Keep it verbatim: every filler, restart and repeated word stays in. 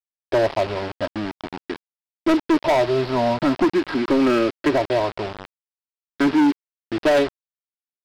都含有奖励空间。那最怕就是说，看过去成功的非常非常多，但是你在